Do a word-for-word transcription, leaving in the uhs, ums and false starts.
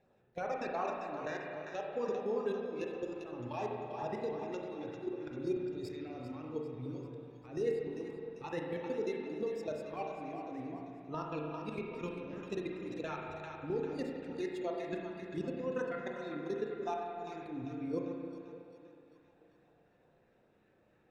கடந்த காலத்தை தற்போது போன்று ஏற்பதற்கான வாய்ப்பு அதிகம் உயர்கல்வி செயலாளர் மாண்புமிகு அதே சூழலில் அதை வெட்டுவதில் இன்னும் சில சவால்கள் இருப்பதையும் நாங்கள் அங்கீகரிக்கிறோம் என்று தெரிவித்திருக்கிறார். நோக்கிய பேச்சுவார்த்தைகள் இது போன்ற கட்டங்களில் முடிந்திருப்பதாக கூறியிருக்கும் உதவியோ